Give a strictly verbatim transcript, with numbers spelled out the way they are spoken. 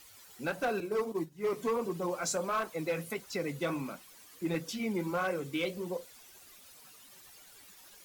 natal lewru jeetondu dow asaman e nder feccere jamma ina tiimi maayo deejngo